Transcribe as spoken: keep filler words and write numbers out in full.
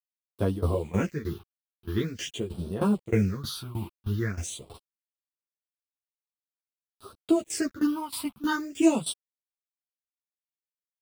та його матері він щодня приносив м'ясо. «Хто це приносить нам м'ясо?»